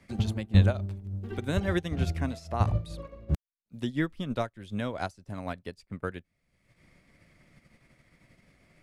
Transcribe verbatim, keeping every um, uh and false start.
just making it up. But then everything just kind of stops. The European doctors know acetanilide gets converted